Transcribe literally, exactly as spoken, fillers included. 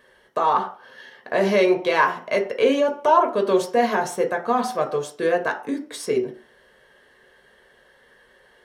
henkeä. Et ei ole tarkoitus tehdä sitä kasvatustyötä yksin.